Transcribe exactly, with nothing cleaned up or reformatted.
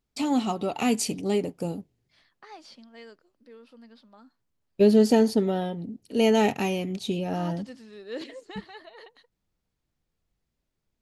唱了好多爱情类的歌，爱情类的歌，比如说那个什么比如说像什么恋爱 I M G 啊，对啊，对对对对对，